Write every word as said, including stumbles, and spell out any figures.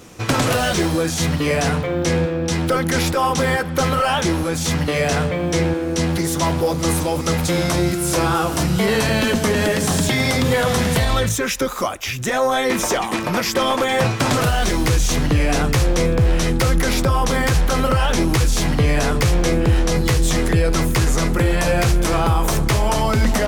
Нравилось мне, только чтобы это нравилось мне. Ты свободна, словно птица в небе синем. Делай все, что хочешь, делай все, но чтобы это нравилось мне. Только чтобы это нравилось мне. Нет секретов и запретов, только